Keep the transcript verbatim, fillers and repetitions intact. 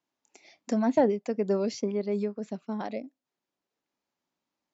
Tommaso ha detto che devo scegliere io cosa fare.